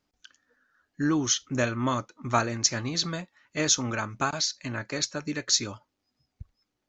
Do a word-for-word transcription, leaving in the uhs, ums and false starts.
L'ús del mot valencianisme és un gran pas en aquesta direcció.